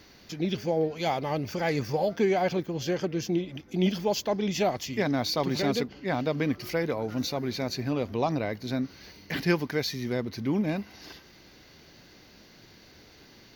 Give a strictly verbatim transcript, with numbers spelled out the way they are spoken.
In ieder geval, ja, na een vrije val kun je eigenlijk wel zeggen. Dus in ieder geval stabilisatie. Ja, nou, stabilisatie, ja, daar ben ik tevreden over. Want stabilisatie is heel erg belangrijk. Er zijn echt heel veel kwesties die we hebben te doen. Hè.